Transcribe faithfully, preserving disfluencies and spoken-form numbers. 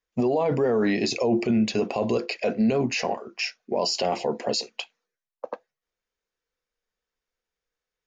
The library is open to the public at no charge while staff are present.